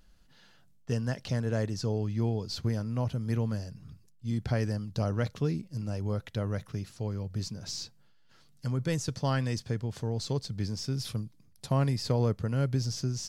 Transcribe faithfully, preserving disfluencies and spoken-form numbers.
then that candidate is all yours. We are not a middleman. You pay them directly and they work directly for your business. And we've been supplying these people for all sorts of businesses, from tiny solopreneur businesses